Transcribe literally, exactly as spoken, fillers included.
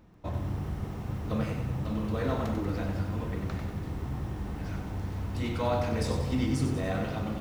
เราไม่เห็นเรามาไว้เรามาดูแล้วกันนะครับว่ามันเป็นยังไงนะครับที่ก็ทำในส่วนที่ดีที่สุดแล้วนะครับ